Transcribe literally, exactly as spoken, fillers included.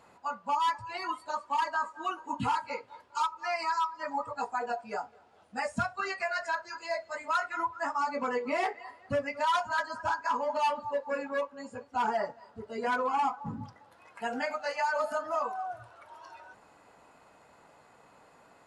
और बांट के उसका फायदा फुल उठा के अपने यहाँ अपने वोटों का फायदा किया। मैं सबको ये कहना चाहती हूँ कि एक परिवार के रूप में हम आगे बढ़ेंगे तो विकास राजस्थान का होगा, उसको कोई रोक नहीं सकता है। तो तैयार हो आप? करने को तैयार हो सब लोग?